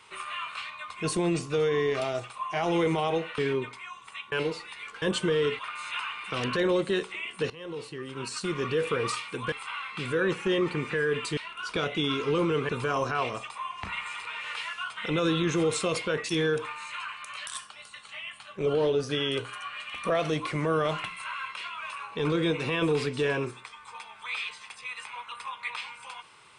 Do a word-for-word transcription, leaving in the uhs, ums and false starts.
This one's the uh, alloy model to handles. Benchmade. Um, taking a look at the handles here, you can see the difference. The bench is very thin compared to, it's got the aluminum, the Valhalla. Another usual suspect here in the world is the Bradley Kimura. And looking at the handles again,